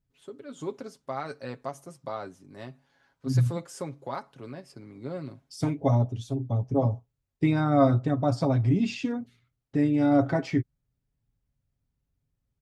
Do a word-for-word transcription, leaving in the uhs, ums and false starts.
Sobre as outras ba- é, pastas base, né? Você falou que são quatro, né? Se eu não me engano. São quatro, são quatro, ó. Tem a, tem a pasta La Grisha, tem a Cati,